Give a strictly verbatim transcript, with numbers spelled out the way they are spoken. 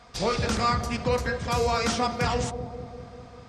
Heute tragen die Gurgeltrauer, ich hab mir auf...